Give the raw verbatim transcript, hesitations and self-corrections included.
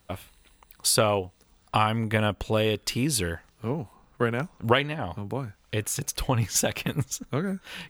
So I'm going to play a teaser. Oh, right now? Right now. Oh, boy. It's it's twenty seconds. Okay.